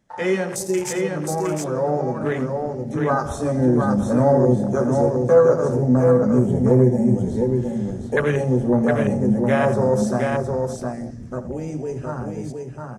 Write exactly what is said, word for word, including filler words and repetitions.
A M station in the morning where all the great rock singers and all those, there was an era of romantic music. Everything was, everything was, everything was romantic. And the guys all sang, up way, way high, way, way high.